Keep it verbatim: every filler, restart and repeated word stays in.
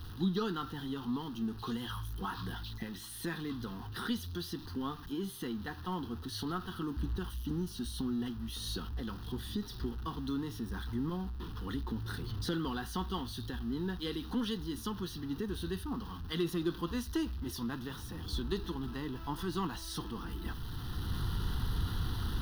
bouillonne intérieurement d'une colère froide. Elle serre les dents, crispe ses poings et essaye d'attendre que son interlocuteur finisse son laïus. Elle en profite pour ordonner ses arguments pour les contrer. Seulement la sentence se termine et elle est congédiée sans possibilité de se défendre. Elle essaye de protester, mais son adversaire se détourne d'elle en faisant la sourde oreille.